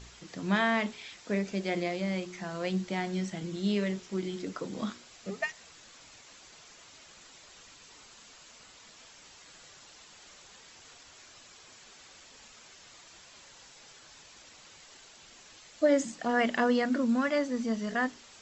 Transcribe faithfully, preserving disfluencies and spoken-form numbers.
de tomar, con el que ya le había dedicado veinte años al Liverpool y yo como... Pues, a ver, habían rumores desde hace rato